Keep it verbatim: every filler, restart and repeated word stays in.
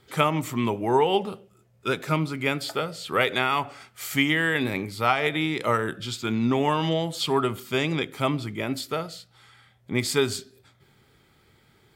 come from the world that comes against us. Right now, fear and anxiety are just a normal sort of thing that comes against us. And he says,